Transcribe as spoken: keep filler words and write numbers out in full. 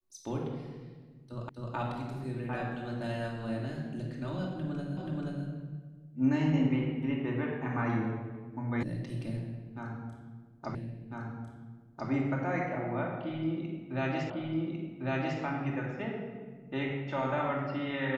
Sport. तो तो आपकी तो फेवरेट हाँ। आपने बताया वो है ना, लखनऊ आपने बोला था, आपने बोला था। नहीं नहीं, मेरी फेवरेट एम आई यू है, मुंबई। है, ठीक है। हाँ। अभी हाँ, अभी पता है क्या हुआ कि राजस्थान की तरफ से एक चौदह वर्षीय